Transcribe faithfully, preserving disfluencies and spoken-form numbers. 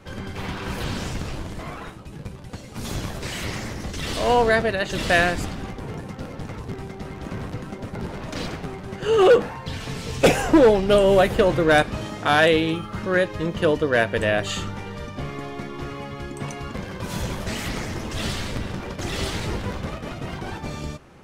Oh, Rapidash is fast. Oh no, I killed the Rap. I crit and killed the Rapidash.